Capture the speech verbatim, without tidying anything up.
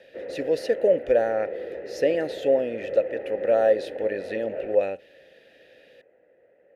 Se você comprar cem ações da Petrobras, por exemplo, a